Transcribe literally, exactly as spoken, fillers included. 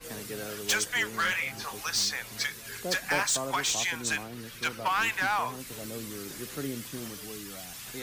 kind of get out of the way. Just be ready to listen, to, to ask questions and to find out. Because I know you're, you're pretty in tune with where you're at. Yeah.